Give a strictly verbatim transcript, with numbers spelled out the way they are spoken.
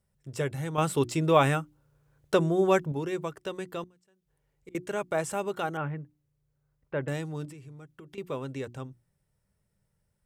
जॾहिं मां सोचींदो आहियां त मूं वटि बुरे वक़्त में कम अचनि एतिरा पैसा बि कान आहिनि, तॾहिं मुंहिंजी हिमत टुटी पवंदी अथमि।